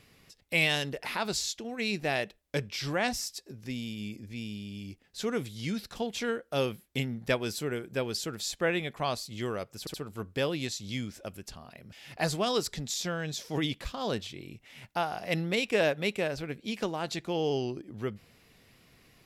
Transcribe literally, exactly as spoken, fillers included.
and have a story that addressed the the sort of youth culture of in that was sort of that was sort of spreading across Europe, the sort of rebellious youth of the time, as well as concerns for ecology, uh, and make a make a sort of ecological re-